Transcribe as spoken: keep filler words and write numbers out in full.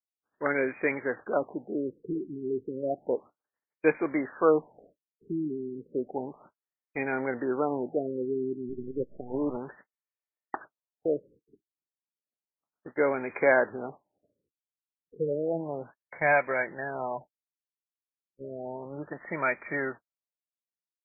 one of the things I've got to do is tighten everything up, but this will be first key sequence, and I'm going to be running it down the road and we're going to get some readings. First, we go in the cab here. So we're in the cab right now, and you can see my two